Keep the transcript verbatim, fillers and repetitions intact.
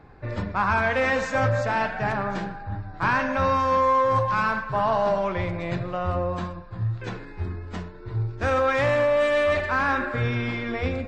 My heart is upside down. I know I'm falling in love. The way I'm feeling